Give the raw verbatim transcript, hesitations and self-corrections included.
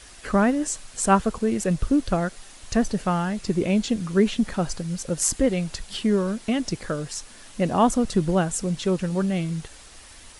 Critias, Sophocles, and Plutarch testify to the ancient Grecian customs of spitting to cure and to curse, and also to bless when children were named.